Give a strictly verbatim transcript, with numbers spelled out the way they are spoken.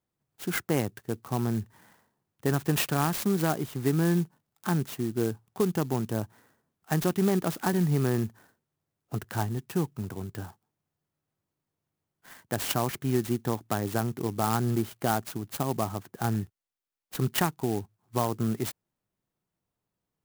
zu spät gekommen, denn auf den Straßen sah ich wimmeln Anzüge, kunterbunter, ein Sortiment aus allen Himmeln und keine Türken drunter. Das Schauspiel sieht doch bei Sankt Urban nicht gar zu zauberhaft an. Zum Czako worden ist